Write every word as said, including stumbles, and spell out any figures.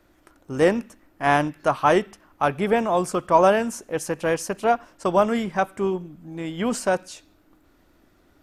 length and the height are given, also tolerance, etc., etc. So, when we have to use such